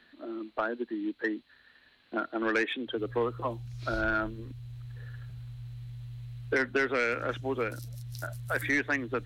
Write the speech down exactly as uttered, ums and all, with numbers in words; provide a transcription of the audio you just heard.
uh, by the D U P uh, in relation to the protocol. Um, there, there's, a, I suppose, a, a few things that